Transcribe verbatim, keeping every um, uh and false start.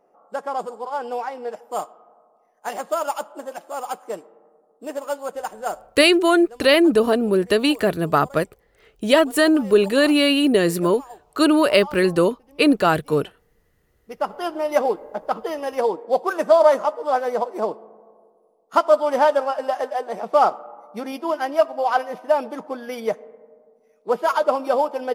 ذكر في القرآن نوعين من الحصار، الحصار مثل الحصار العسكري مثل غزوة الأحزاب. تٔمۍ ووٚن ترٛٮ۪ن دۄہن مُلتوی کرنہٕ باپتھ یتھ زن بلغٲرِیٲیی نٲظِمو کُنوُہ اپریل دۄہ اِنکار کوٚر۔ بتخطيط من اليهود، التخطيط من اليهود، وكل ثورة يخططوا على اليهود. خططوا لهذا الحصار، يريدون أن يقضوا على الإسلام بالكلية، وساعدهم يهود